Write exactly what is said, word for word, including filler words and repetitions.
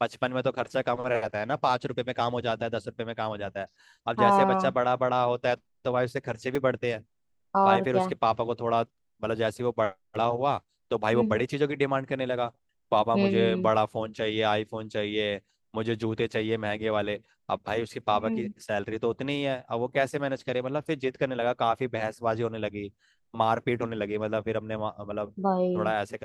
बचपन में तो खर्चा कम रहता है ना, पांच रुपए में काम हो जाता है, दस रुपए में काम हो जाता है। अब जैसे बच्चा हाँ। बड़ा बड़ा होता है तो भाई उससे खर्चे भी बढ़ते हैं। भाई और फिर क्या। उसके पापा को थोड़ा, मतलब जैसे वो बड़ा हुआ तो भाई वो हम्म। बड़ी चीजों की डिमांड करने लगा। पापा मुझे हम्म। बड़ा फोन चाहिए, आईफोन चाहिए, मुझे जूते चाहिए महंगे वाले। अब भाई उसके पापा की हम्म। सैलरी तो उतनी ही है, अब वो कैसे मैनेज करे, मतलब फिर जिद करने लगा, काफी बहसबाजी होने लगी, मारपीट होने लगी, मतलब फिर हमने वहाँ- मतलब भाई। थोड़ा ऐसे